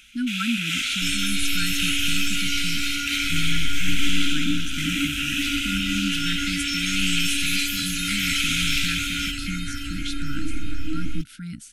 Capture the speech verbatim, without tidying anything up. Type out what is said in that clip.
No wonder that Shamala's spies had failed to detect the man that currently brings them effort. The man whose reckless daring and moustache was well known to have baffled the king's French spies, both in France